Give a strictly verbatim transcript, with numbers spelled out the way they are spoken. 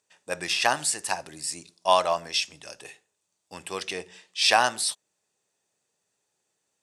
و به شمس تبریزی آرامش میداده، اونطور که شمس